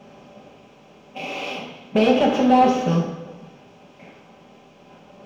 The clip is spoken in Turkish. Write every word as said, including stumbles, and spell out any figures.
Belki hatırlarsın.